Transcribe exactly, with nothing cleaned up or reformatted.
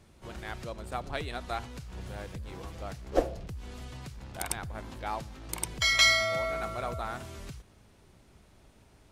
Mình nạp rồi mình xong thấy gì hết ta. Ok, để nhiều hơn coi. Đã nạp thành công. Ủa nó nằm ở đâu ta?